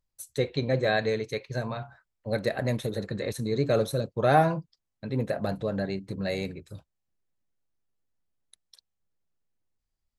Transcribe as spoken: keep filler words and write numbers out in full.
checking aja, daily checking sama pengerjaan yang bisa bisa dikerjain sendiri. Kalau misalnya kurang, nanti minta bantuan dari tim lain gitu.